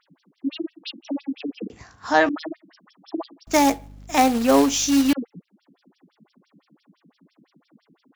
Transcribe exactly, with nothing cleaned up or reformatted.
Her mindset and Yoshi